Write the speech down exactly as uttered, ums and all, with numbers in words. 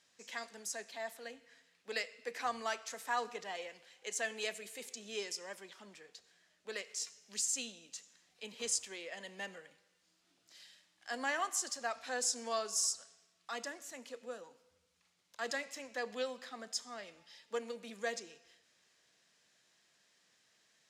to count them so carefully? Will it become like Trafalgar Day and it's only every fifty years or every hundred? Will it recede in history and in memory? And my answer to that person was, I don't think it will. I don't think there will come a time when we'll be ready